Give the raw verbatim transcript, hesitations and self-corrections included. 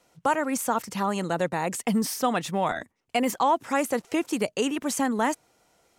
buttery soft Italian leather bags, and so much more. And is all priced at fifty to eighty percent less.